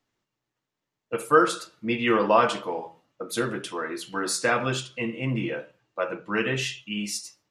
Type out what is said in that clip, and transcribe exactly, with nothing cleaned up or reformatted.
The first meteorological observatories were established in India by the British East